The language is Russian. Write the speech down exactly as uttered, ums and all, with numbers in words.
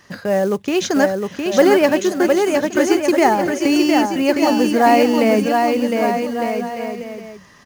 локейшенах. Валерия, я хочу Валерия, я хочу спросить тебя. Ты приехала в Израиль.